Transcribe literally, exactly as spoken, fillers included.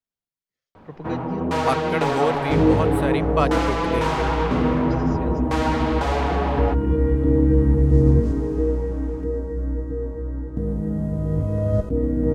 Propaganda ਆਕੜ ਹੋਰ ਵੀ ਬਹੁਤ ਸਾਰੀ ਭੱਜ ਟੁੱਟ ਗਈ।